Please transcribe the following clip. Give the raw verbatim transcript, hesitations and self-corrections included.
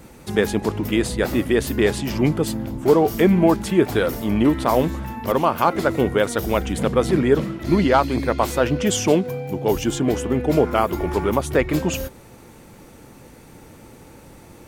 S B S em português e a T V S B S juntas foram ao Enmore Theatre, em Newtown, para uma rápida conversa com o artista brasileiro no hiato entre a passagem de som, no qual Gil se mostrou incomodado com problemas técnicos,